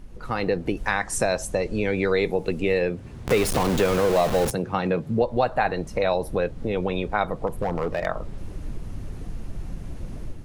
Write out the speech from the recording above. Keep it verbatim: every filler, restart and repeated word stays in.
kind of the access that, you know, you're able to give based on donor levels and kind of what, what that entails with, you know, when you have a performer there.